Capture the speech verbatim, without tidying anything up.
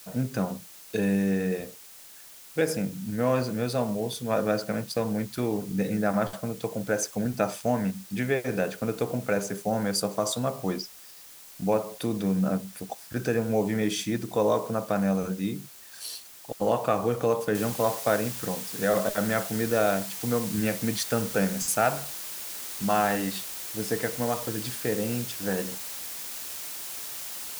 Então, é, foi assim, meus, meus almoços ba- basicamente são muito, ainda mais quando eu tô com pressa e com muita fome, de verdade, quando eu tô com pressa e fome, eu só faço uma coisa. Boto tudo na, frito ali um ovinho mexido, coloco na panela ali, coloco arroz, coloco feijão, coloco farinha e pronto. É a é a minha comida, tipo meu, minha comida instantânea, sabe? Mas se você quer comer uma coisa diferente, velho.